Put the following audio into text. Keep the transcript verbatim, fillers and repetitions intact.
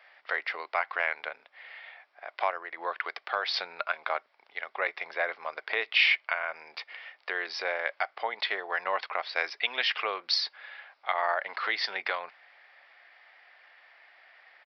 very troubled background, and uh, Potter really worked with the person and got, you know, great things out of him on the pitch. And there's a, a point here where Northcroft says English clubs are increasingly going